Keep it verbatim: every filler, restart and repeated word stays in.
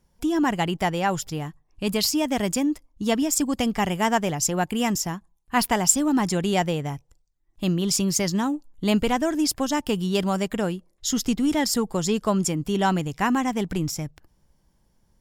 tia Margarita d'Àustria exercia de regent i havia sigut encarregada de la seva criança hasta la seva majoria d'edat. En mil cinc-cents nou, l'emperador disposà que Guillermo de Croy substituïra el seu cosí com gentil home de càmera del príncep.